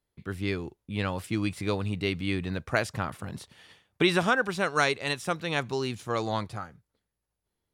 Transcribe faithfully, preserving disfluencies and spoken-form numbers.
pay-per-view, you know, a few weeks ago when he debuted in the press conference. But he's one hundred percent right, and it's something I've believed for a long time.